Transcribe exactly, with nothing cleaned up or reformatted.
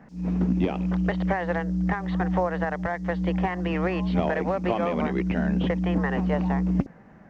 Yeah. Mister President, Congressman Ford is out of breakfast. He can be reached, no, but it will be over. Call me when he returns. fifteen minutes, yes, sir.